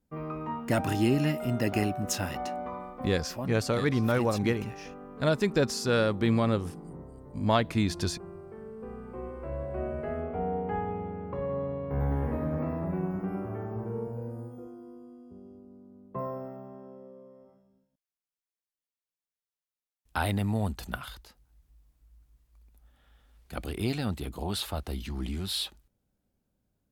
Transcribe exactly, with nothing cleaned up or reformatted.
Gabriele in der gelben Zeit. Yes, yes, I already know what I'm getting. And I think that's uh, been one of my keys to... Eine Mondnacht. Gabriele und ihr Großvater Julius